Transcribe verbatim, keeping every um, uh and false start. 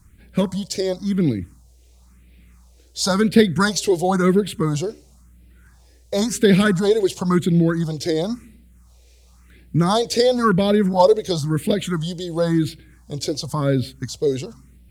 help you tan evenly. Seven, take breaks to avoid overexposure. Eight, stay hydrated, which promotes a more even tan. Nine, tan near a body of water because the reflection of U V rays intensifies exposure.